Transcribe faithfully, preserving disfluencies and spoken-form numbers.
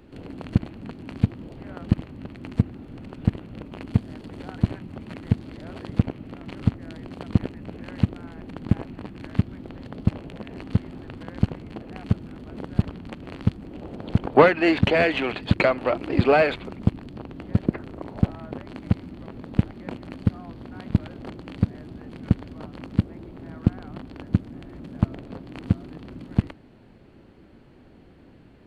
Where did these casualties come from, these last ones?